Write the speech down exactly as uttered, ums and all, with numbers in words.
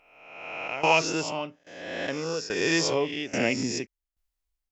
pause this on and listen. It is okay.